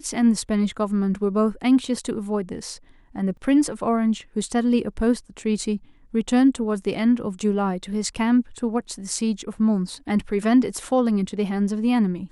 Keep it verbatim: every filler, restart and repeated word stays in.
and the Spanish government were both anxious to avoid this, and the Prince of Orange, who steadily opposed the treaty, returned towards the end of July to his camp to watch the siege of Mons and prevent its falling into the hands of the enemy.